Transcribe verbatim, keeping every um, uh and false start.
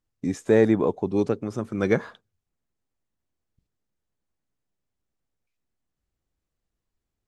يستاهل يبقى قدوتك مثلا في النجاح؟